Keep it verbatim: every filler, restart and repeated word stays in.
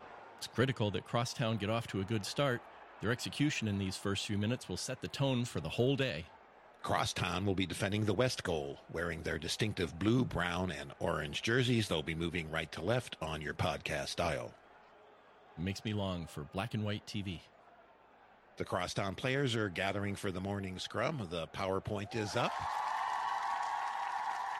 It's critical that Crosstown get off to a good start. Their execution in these first few minutes will set the tone for the whole day. Crosstown will be defending the west goal. Wearing their distinctive blue, brown, and orange jerseys, they'll be moving right to left on your podcast dial. It makes me long for black and white T V. The Crosstown players are gathering for the morning scrum. The PowerPoint is up.